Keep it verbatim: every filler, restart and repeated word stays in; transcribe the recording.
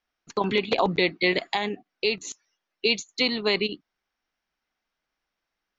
completely outdated, and it's it's still very